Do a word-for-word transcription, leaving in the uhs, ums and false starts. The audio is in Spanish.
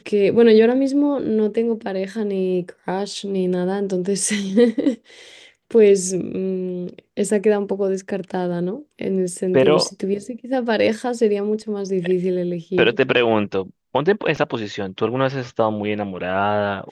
Que, bueno, yo ahora mismo no tengo pareja ni crush ni nada, entonces pues mm, esa queda un poco descartada, ¿no? En el sentido, Pero, si tuviese quizá pareja sería mucho más difícil pero elegir. te pregunto, ponte en esa posición. ¿Tú alguna vez has estado muy enamorada